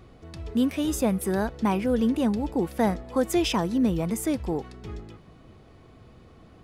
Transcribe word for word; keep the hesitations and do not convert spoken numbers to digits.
您可以选择买入 零点五 股份或最少一美元的碎股。